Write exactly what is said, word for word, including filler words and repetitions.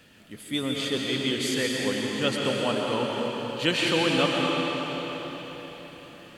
You're feeling shit, maybe you're sick, or you just don't want to go. Just showing up